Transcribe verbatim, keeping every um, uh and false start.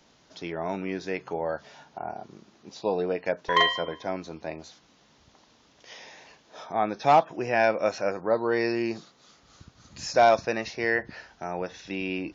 to your own music, or um, slowly wake up to various other tones and things. On the top we have a, a rubbery style finish here uh, with the